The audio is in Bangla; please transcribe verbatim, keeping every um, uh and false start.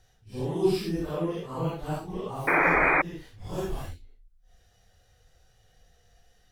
জলদস্যুদের কারণে আমার ঠাকুর আপনাকে ভয় পায়।